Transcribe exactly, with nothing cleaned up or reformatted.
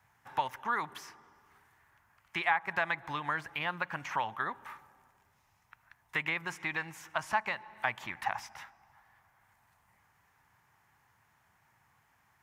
both groups, the academic bloomers and the control group, they gave the students a second I Q test.